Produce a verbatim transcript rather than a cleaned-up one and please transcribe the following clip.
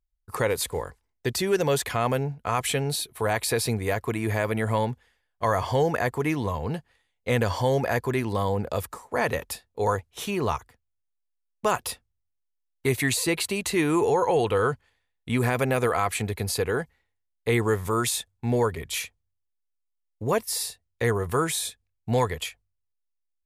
credit score. The two of the most common options for accessing the equity you have in your home are a home equity loan and a home equity loan of credit, or H E L O C. But if you're sixty-two or older, you have another option to consider, a reverse mortgage. What's a reverse mortgage?